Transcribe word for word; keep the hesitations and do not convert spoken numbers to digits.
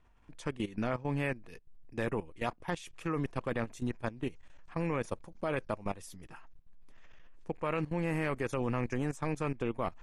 저기 날홍해 내로 약 팔십 킬로미터가량 진입한 뒤 항로에서 폭발했다고 말했습니다. 폭발은 홍해 해역에서 운항 중인 상선들과